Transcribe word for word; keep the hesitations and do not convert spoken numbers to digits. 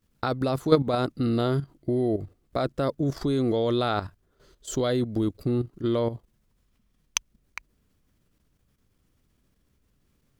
Ablafue ba nna wo pata ufue ngola suai buekun lo.